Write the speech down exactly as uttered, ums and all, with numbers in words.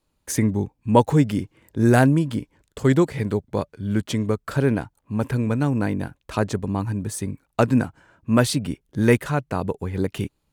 ꯁꯤꯡꯕꯨ ꯃꯈꯣꯏꯒꯤ ꯂꯥꯟꯃꯤꯒꯤ ꯊꯣꯏꯗꯣꯛ ꯍꯦꯟꯗꯣꯛꯄ ꯂꯨꯆꯤꯡꯕ ꯈꯔꯅ ꯃꯊꯪ ꯃꯅꯥꯎ ꯅꯥꯏꯅ ꯊꯥꯖꯕ ꯃꯥꯡꯍꯟꯕꯁꯤꯡ ꯑꯗꯨꯅ ꯃꯁꯤꯒꯤ ꯂꯩꯈꯥ ꯇꯥꯕ ꯑꯣꯏꯍꯜꯂꯛꯈꯤ꯫